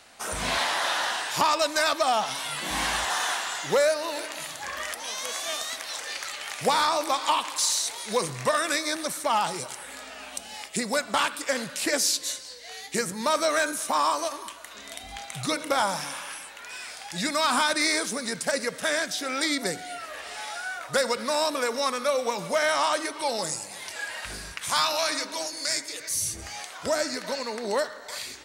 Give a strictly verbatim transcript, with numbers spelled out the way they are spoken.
Holla never. Well, while the ox was burning in the fire, he went back and kissed his mother and father goodbye. You know how it is when you tell your parents you're leaving. They would normally want to know, well, where are you going? How are you going to make it? Where are you going to work?